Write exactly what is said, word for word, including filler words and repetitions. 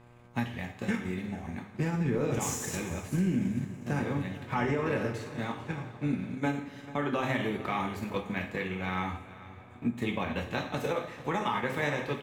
Herlighet, det blir i morgen, ja. Ja, det gjør det. Det, mm, det er jo helg allerede. Ja. Mm, men har du da hele uka liksom gått med til, uh, til bare dette? Altså, hvordan er det? For jeg vet at